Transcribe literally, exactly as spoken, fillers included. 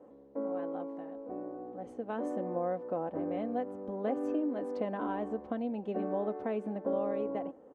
Oh, I love that. Less of us and more of God. Amen. Let's bless him. Let's turn our eyes upon him and give him all the praise and the glory that